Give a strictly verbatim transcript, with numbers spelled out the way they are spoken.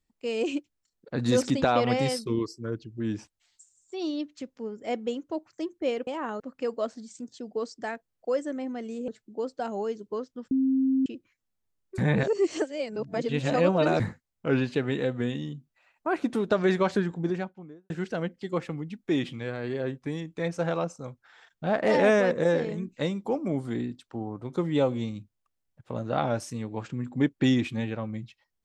Porque Diz meu que tá tempero muito é... insosso, né? Tipo isso. Sim, tipo, é bem pouco tempero real. Porque eu gosto de sentir o gosto da coisa mesmo ali. Tipo, o gosto do arroz, o gosto do... Fazendo, a gente é uma... A gente é bem, é bem... Eu acho que tu talvez gosta de comida japonesa justamente porque gosta muito de peixe, né? Aí, aí tem, tem essa relação. É, é, é, é, é incomum ver, tipo, nunca vi alguém falando, ah, assim, eu gosto muito de comer peixe, né, geralmente.